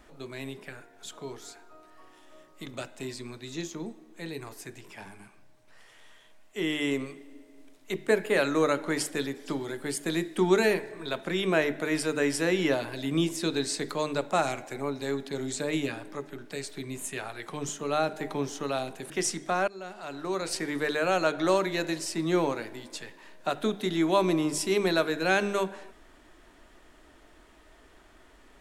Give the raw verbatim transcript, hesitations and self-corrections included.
Domenica scorsa, il battesimo di Gesù e le nozze di Cana. E, e perché allora queste letture? Queste letture, la prima è presa da Isaia, all'inizio del seconda parte, no? Il Deutero Isaia, proprio il testo iniziale, consolate, consolate, che si parla, allora si rivelerà la gloria del Signore, dice, a tutti gli uomini insieme la vedranno